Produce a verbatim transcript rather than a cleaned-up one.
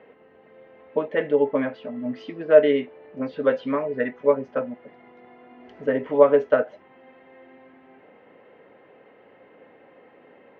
hôtel de reconversion. Donc si vous allez dans ce bâtiment, vous allez pouvoir rester en fait. Vous allez pouvoir rester.